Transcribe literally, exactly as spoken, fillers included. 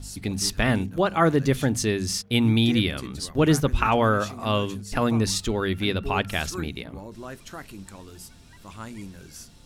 you can spend. What are the differences in mediums? What is the power of telling this story via the podcast medium? Wildlife tracking collars for hyenas.